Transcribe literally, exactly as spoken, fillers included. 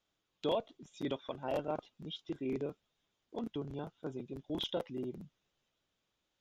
Dort ist jedoch von Heirat nicht die Rede und Dunja versinkt im Großstadtleben.